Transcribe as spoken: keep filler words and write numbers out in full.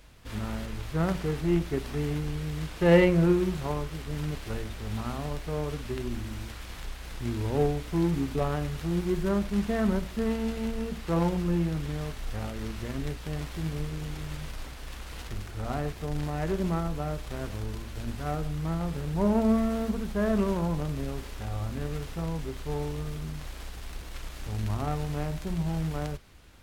My drunk as he could be, saying whose horse is in the place where my horse ought to be. You old fool, you blind fool, you drunk and cannot see. It's only a milk cow your granny sent to me. And Christ almighty, the miles I've traveled, ten thousand miles or more, but a saddle on a milk cow I never saw before. So my old man come home last